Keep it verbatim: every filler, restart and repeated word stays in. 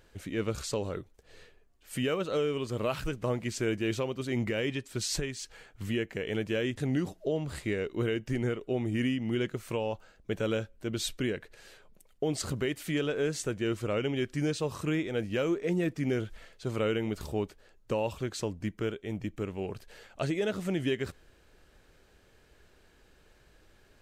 en vir ewig sal hou. Vir jou as ouer wil ons regtig dankie sê dat jy saam met ons engage het vir ses weke en dat jy genoeg omgee oor jou tiener om hierdie moeilike vrae met hulle te bespreek. Ons gebed vir julle is dat jou verhouding met jou tiener sal groei en dat jou en jou tiener se verhouding met God daagliks sal dieper en dieper word. As jy enige van die weke